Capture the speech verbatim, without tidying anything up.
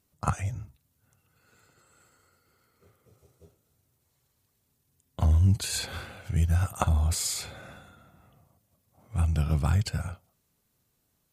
ein. Und wieder aus. Wandere weiter